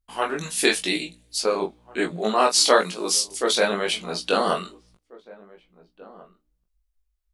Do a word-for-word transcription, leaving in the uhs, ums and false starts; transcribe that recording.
one hundred fifty, so it will not start until this first animation is done.